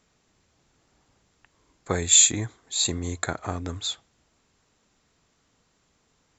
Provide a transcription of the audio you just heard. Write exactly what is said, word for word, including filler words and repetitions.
поищи семейка адамс